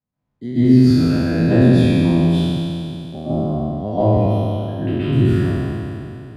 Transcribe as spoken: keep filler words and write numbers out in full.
Et serait l'année suivante, on remporte le Tour des Flandres.